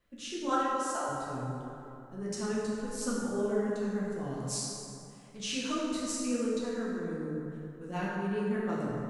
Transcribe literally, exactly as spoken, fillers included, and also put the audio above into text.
But she wanted solitude, and the time to put some order into her thoughts, and she hoped to steal into her room without meeting her mother,